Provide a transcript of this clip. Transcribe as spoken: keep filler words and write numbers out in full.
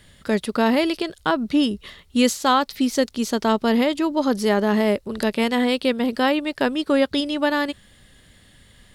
کر چکا ہے، لیکن اب بھی یہ سات فیصد کی سطح پر ہے جو بہت زیادہ ہے۔ ان کا کہنا ہے کہ مہنگائی میں کمی کو یقینی بنانے